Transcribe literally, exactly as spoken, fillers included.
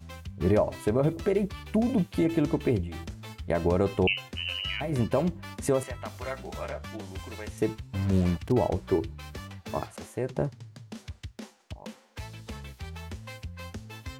Virei, ó, você vê, eu recuperei tudo que aquilo que eu perdi. E agora eu tô... Mas então, se eu acertar por agora, o lucro vai ser muito alto. Ó, sessenta. Ó.